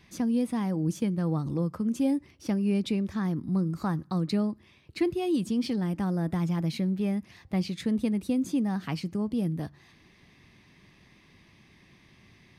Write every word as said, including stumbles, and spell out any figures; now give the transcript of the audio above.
相约在无限的网络空间，相约 Dreamtime 梦幻澳洲。春天已经是来到了大家的身边，但是春天的天气呢还是多变的。